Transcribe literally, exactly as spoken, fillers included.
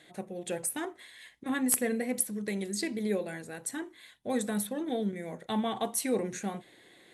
muhatap olacaksam. Mühendislerin de hepsi burada İngilizce biliyorlar zaten. O yüzden sorun olmuyor. Ama atıyorum şu an